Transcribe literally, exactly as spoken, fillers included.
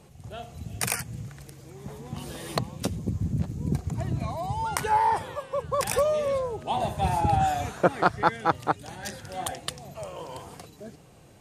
Qualified. Nice flight.